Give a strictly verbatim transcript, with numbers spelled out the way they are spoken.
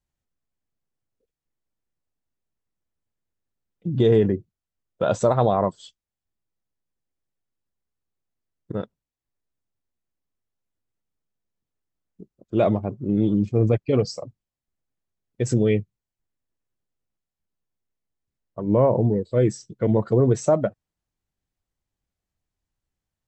جاهلي. لا الصراحة ما اعرفش. لا. لا ما حد، مش متذكره الصراحة. اسمه ايه؟ الله، عمره كويس، كان مركبينه بالسبع.